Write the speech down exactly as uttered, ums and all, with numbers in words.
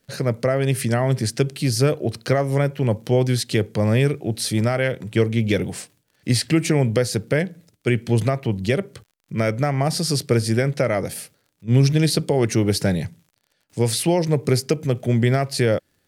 направени финалните стъпки за открадването на Пловдивския панаир от свинаря Георги Гергов. Изключен от БСП, припознат от ГЕРБ, на една маса с президента Радев. Нужни ли са повече обяснения? В сложна престъпна комбинация